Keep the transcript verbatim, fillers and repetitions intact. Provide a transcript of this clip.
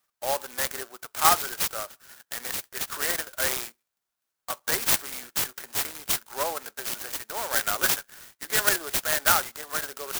all the negative with the positive stuff. And it's, it's created a a base for you to continue to grow in the business that you're doing right now. Listen, you're getting ready to expand out. You're getting ready to go to